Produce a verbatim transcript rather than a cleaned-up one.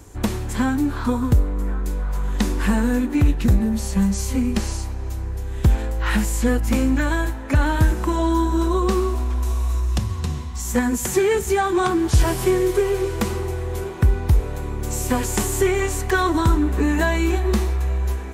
Tenha her bir günüm sensiz, hasretine gark olup. Sensiz yalan çekildi, sessiz kalan yüreğim.